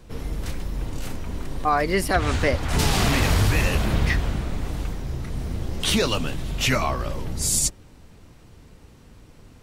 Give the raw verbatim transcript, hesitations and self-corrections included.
Oh, I just have a bit. Revenge. Kilimanjaro.